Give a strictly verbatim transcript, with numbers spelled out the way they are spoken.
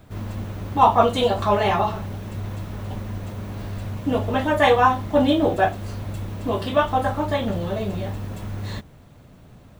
บอกความจริงกับเขาแล้วอะค่ะหนูก็ไม่เข้าใจว่าคนที่หนูแบบหนูคิดว่าเขาจะเข้าใจหนูอะไรอย่างเงี้ย